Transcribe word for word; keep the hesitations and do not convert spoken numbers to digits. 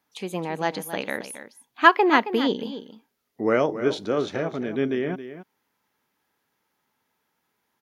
choosing their legislators. How can that be? Well, this does happen in Indiana.